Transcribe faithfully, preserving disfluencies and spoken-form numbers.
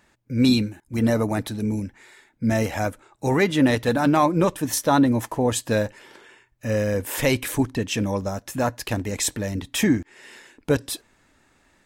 meme, "We never went to the moon," may have originated. And now, notwithstanding, of course, the uh, fake footage and all that, that can be explained too. But